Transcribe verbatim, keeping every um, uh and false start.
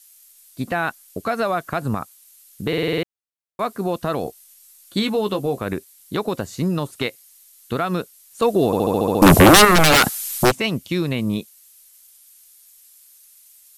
ギター、岡澤和真。ベース、川久保太郎。キーボードボーカル、横田慎之介。ドラム、そごう。にせんきゅうねんに